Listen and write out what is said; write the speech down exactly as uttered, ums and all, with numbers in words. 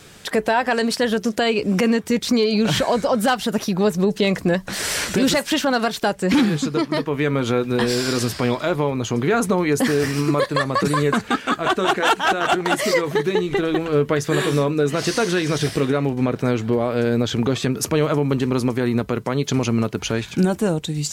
Tak, ale myślę, że tutaj genetycznie już od, od zawsze taki głos był piękny. To już jak przyszła na warsztaty. Jeszcze dopowiemy, że razem z panią Ewą, naszą gwiazdą, jest Martyna Matoliniec, aktorka Teatru Miejskiego w Gdyni, którą państwo na pewno znacie także i z naszych programów, bo Martyna już była naszym gościem. Z panią Ewą będziemy rozmawiali na per pani, czy możemy na ty przejść? Na ty, oczywiście.